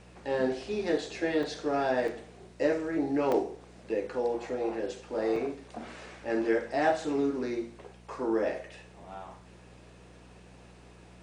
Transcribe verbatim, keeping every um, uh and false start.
And he has transcribed every note that Coltrane has played, and they're absolutely correct.